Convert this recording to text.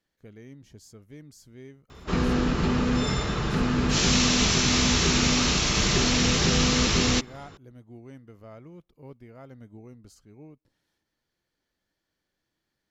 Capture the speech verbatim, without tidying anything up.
כללים שסבים סביב דירה למגורים בבעלות או דירה למגורים בסחירות.